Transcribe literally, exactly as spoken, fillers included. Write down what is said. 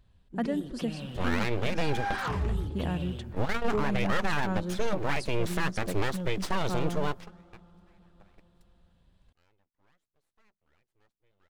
I don't possess it. I'm waiting to come, he added. One or the other of the two writing sockets must be chosen to apply.